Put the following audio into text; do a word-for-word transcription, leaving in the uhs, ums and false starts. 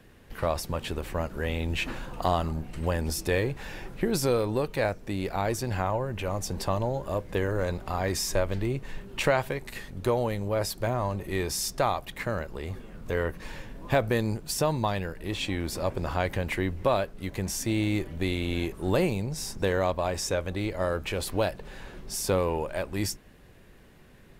Across much of the Front Range on Wednesday. Here's a look at the Eisenhower Johnson Tunnel up there and I seventy. Traffic going westbound is stopped currently. There have been some minor issues up in the high country, but you can see the lanes there of I seventy are just wet. So at least